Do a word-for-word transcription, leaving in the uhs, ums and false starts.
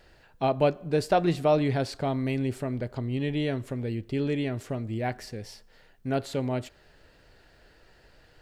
Uh, but the established value has come mainly from the community and from the utility and from the access, not so much